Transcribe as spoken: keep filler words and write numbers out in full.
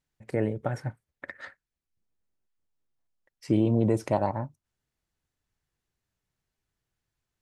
¿Qué le pasa? Sí, muy descarada.